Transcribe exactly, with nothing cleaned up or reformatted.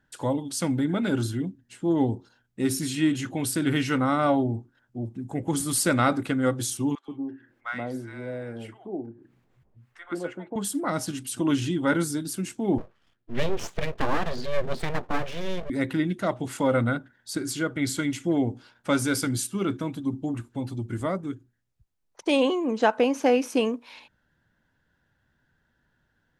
Psicólogos são bem maneiros, viu? Tipo, esses de, de conselho regional, o concurso do Senado, que é meio absurdo, mas Mas é, é, tipo, pô, tem tem bastante bastante. concurso massa de psicologia, e vários deles são, tipo, vinte, trinta horas e você ainda pode. É clinicar por fora, né? Você você já pensou em, tipo, fazer essa mistura, tanto do público quanto do privado? Sim, já pensei, sim.